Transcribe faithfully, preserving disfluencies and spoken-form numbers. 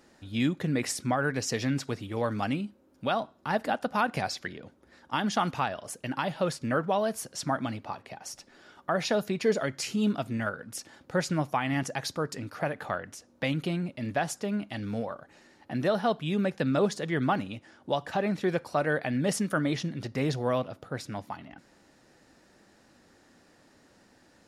You can make smarter decisions with your money? Well, I've got the podcast for you. I'm Sean Pyles, and I host NerdWallet's Smart Money Podcast. Our show features our team of nerds, personal finance experts in credit cards, banking, investing, and more. And they'll help you make the most of your money while cutting through the clutter and misinformation in today's world of personal finance.